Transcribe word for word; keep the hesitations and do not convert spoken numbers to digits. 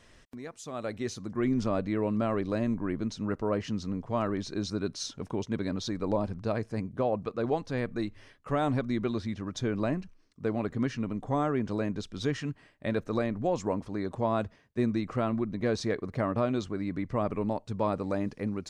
The upside, I guess, of the Greens' idea on Maori land grievance and reparations and inquiries is that it's, of course, never going to see the light of day, thank God, but they want to have the Crown have the ability to return land. They want a commission of inquiry into land disposition, and if the land was wrongfully acquired, then the Crown would negotiate with the current owners, whether you be private or not, to buy the land and return